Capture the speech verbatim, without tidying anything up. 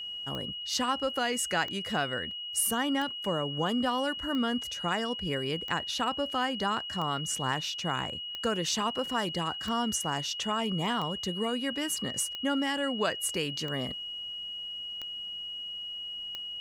Shopify's got you covered. Sign up for a one dollar per month trial period at shopify.com slash try. Go to shopify.com slash try now to grow your business, no matter what stage you're in.